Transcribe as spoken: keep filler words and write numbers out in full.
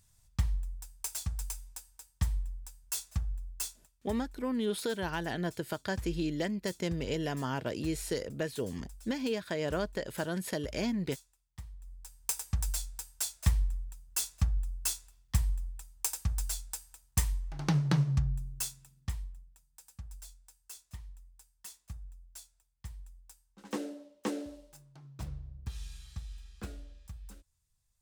وماكرون يصر على أن اتفاقاته لن تتم إلا مع الرئيس بازوم. ما هي خيارات فرنسا الآن؟